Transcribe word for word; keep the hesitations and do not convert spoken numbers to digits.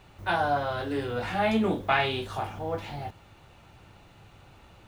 เอ่อหรือให้หนูไปขอโทษแทน